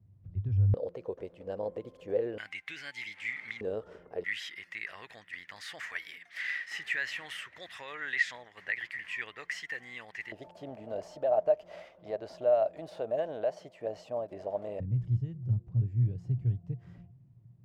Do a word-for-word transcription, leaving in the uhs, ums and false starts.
Les deux jeunes ont écopé d'une amende délictuelle. L'un des deux individus mineurs a lui été reconduit dans son foyer. Situation sous contrôle, les chambres d'agriculture d'Occitanie ont été victimes d'une cyberattaque il y a de cela une semaine. La situation est désormais maîtrisée d'un point de vue sécurité.